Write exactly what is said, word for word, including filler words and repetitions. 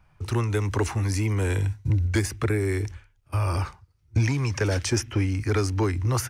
Trunde în profunzime despre uh, limitele acestui război. Nu o să